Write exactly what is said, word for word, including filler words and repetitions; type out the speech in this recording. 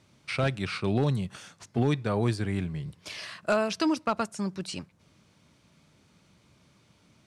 Шаги, Шелони, вплоть до озера Ильмень. Что может попасться на пути?